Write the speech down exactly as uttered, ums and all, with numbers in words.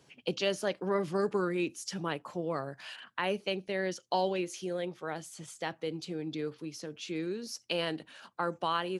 It just like reverberates to my core. I think there is always healing for us to step into and do if we so choose. And our bodies